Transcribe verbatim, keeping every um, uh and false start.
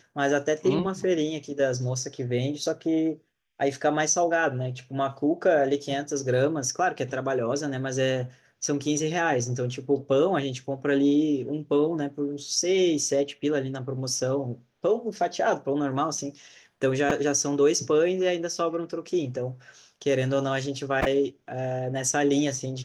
Mas até tem hum. uma feirinha aqui das moças que vende, só que aí fica mais salgado, né? Tipo, uma cuca ali, quinhentas gramas, claro que é trabalhosa, né? Mas é, são quinze reais. Então, tipo, o pão, a gente compra ali um pão, né? Por uns seis, sete pila ali na promoção. Pão fatiado, pão normal, assim. Então, já, já são dois pães e ainda sobra um troquinho. Então, querendo ou não, a gente vai é, nessa linha, assim, de